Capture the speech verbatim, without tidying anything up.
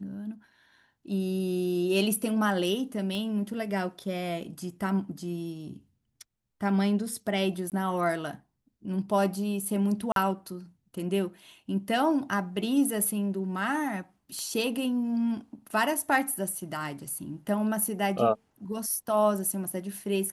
me engano. E eles têm uma lei também muito legal que é de, tam de tamanho dos prédios na orla. Não pode ser muito alto, entendeu? Então, a brisa assim do mar chega em várias partes da cidade, assim. Então, uma cidade Ah, gostosa, assim, uma cidade fresca.